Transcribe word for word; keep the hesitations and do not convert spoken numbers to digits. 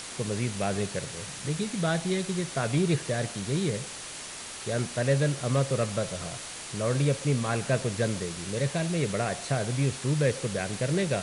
को मज़ीद वाज़ेह कर दें। देखिए कि बात यह है कि जो ताबीर इख्तियार की गई है कि अन तलदल अमत रब्बतहा, लौंडी अपनी मालका को जन्म देगी। मेरे ख्याल में ये बड़ा अच्छा अदबी उस्लूब है इसको बयान करने का।